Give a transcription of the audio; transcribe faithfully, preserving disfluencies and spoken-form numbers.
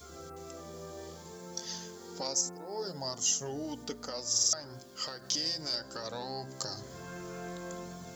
Построй маршрут до Казань хоккейная коробка.